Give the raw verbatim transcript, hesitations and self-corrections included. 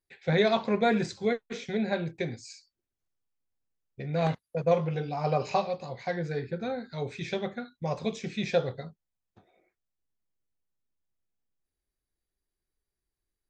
فهي اقرب بقى للسكواش منها للتنس، لانها ضرب لل- على الحائط او حاجه زي كده، او في شبكه. ما اعتقدش في شبكه.